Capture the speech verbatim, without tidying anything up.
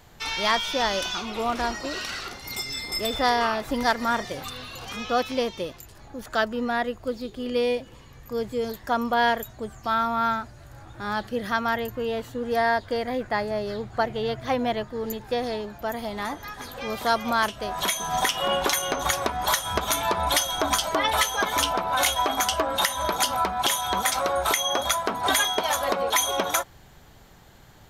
याद से आए हम गोंडा से जैसा सिंगार मारते हम टोच लेते उसका बीमारी कुछ कीले कुछ कंबर कुछ पावा फिर हमारे को ये सूर्या के रहता है ये ऊपर के एक है मेरे को नीचे है ऊपर है ना वो सब मारते।